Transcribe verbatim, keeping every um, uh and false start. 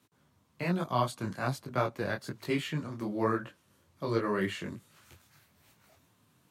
Anna Austin asked about the acceptation of the word alliteration.